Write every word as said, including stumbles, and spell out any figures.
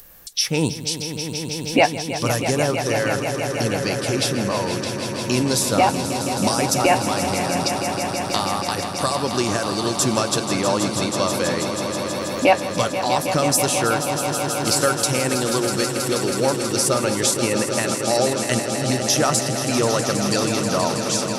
change. Yeah, yeah, but I get yeah, out yeah, there yeah, yeah, yeah, yeah, in a vacation yeah, mode, in the sun, yeah, my time yeah, in my hand. Uh, I probably had a little too much at the all-you-can-eat buffet. Yep. But yep, off yep, comes yep, the shirt. Yep. You start tanning a little bit. You feel the warmth of the sun on your skin, and all, and you just feel like a million dollars.